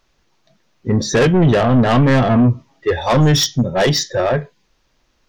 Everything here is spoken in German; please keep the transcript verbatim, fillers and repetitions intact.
Im selben Jahr nahm er am geharnischten Reichstag